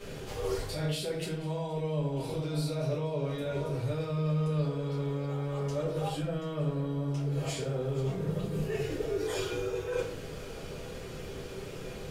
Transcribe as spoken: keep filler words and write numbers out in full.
تک تک ما را خود زهرای هر جمع شد.